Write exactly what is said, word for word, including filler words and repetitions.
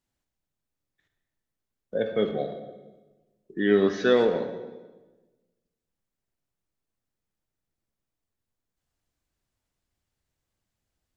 É, foi bom. E o seu.